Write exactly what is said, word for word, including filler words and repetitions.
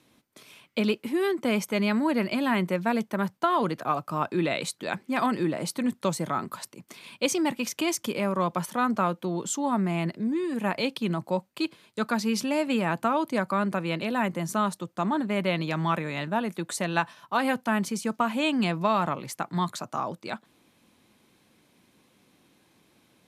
Eli hyönteisten ja muiden eläinten välittämät taudit alkaa yleistyä ja on yleistynyt tosi rankasti. Esimerkiksi Keski-Euroopasta rantautuu Suomeen myyräekinokokki, joka siis leviää tautia kantavien eläinten saastuttaman veden ja marjojen välityksellä, aiheuttaen siis jopa hengenvaarallista maksatautia.